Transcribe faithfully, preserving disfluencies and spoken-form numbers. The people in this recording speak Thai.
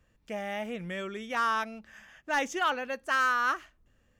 แกเห็นเมลหรือยังรายชื่อออกแล้วนะจ๊ะ